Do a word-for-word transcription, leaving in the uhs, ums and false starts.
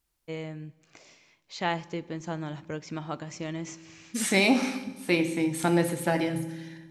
Eh, ya estoy pensando en las próximas vacaciones. Sí, sí, sí, son necesarias.